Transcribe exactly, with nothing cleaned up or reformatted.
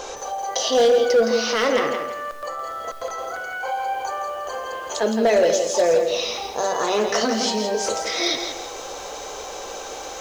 came to Hannah. I'm Mary, sorry, uh, I am confused.